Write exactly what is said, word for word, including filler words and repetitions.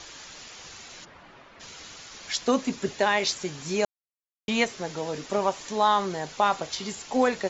Что ты пытаешься делать? Честно говорю, православная, папа, через сколько